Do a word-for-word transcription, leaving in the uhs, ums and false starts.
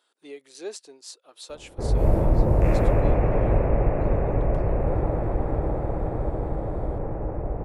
The existence of such facilities is to be